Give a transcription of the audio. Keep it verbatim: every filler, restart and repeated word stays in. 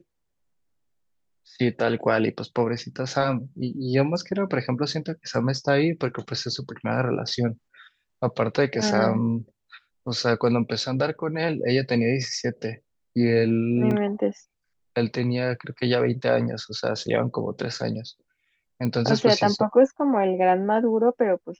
Sí, tal cual, y pues pobrecita Sam. Y, y yo más que nada, por ejemplo, siento que Sam está ahí porque pues es su primera relación. Aparte de que Mm, Sam, o sea, cuando empezó a andar con él, ella tenía diecisiete y no él, inventes. él tenía creo que ya veinte años, o sea, se llevan como tres años. O Entonces, sea, pues sí, eso, tampoco es como el gran maduro, pero pues